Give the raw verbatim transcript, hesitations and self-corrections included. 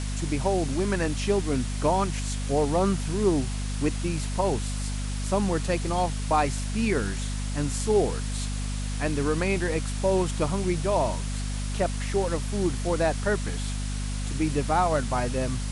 to behold women and children gaunched or run through with these posts. Some were taken off by spears and swords, and the remainder exposed to hungry dogs, kept short of food for that purpose, to be devoured by them